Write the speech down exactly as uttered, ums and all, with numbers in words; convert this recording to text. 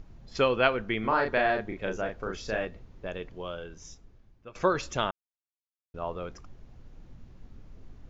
So that would be my bad because I first said that it was the first time, although it's